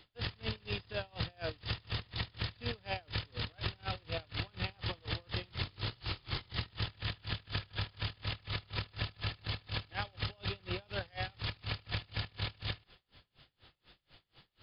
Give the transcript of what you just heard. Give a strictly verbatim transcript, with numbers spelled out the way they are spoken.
This mini me cell has two halves to it. Right now we have one half of it working. Now we'll plug in the other half.